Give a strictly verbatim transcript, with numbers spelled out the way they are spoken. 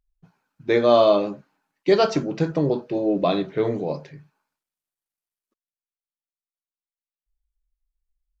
내가 깨닫지 못했던 것도 많이 배운 것 같아.